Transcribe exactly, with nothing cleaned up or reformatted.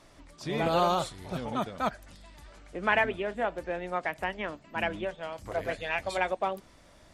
Sí, ah. sí qué bonito. Es maravilloso, Pepe Domingo Castaño. Maravilloso. Pues, profesional como la copa